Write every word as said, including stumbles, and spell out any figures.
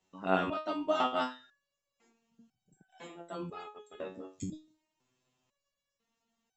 Ah, matamba ka. Ay, matamba ka pala to.